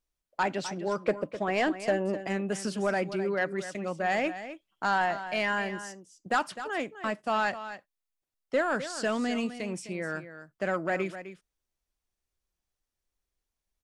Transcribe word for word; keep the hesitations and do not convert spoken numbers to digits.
I just, I just work, work at the plant, at the plant and, and, and this is what I do every single day. Uh, and, and that's, that's when I, I thought, thought there are, there are so, so many things, things here that are ready, ready